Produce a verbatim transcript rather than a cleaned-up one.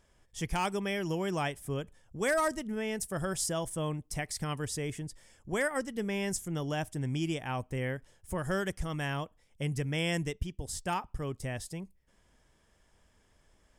Chicago Mayor Lori Lightfoot, where are the demands for her cell phone text conversations? Where are the demands from the left and the media out there for her to come out and demand that people stop protesting?